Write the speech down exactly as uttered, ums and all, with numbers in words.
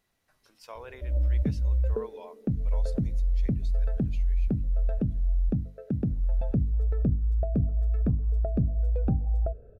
Consolidated previous electoral law, but also made some changes to administration.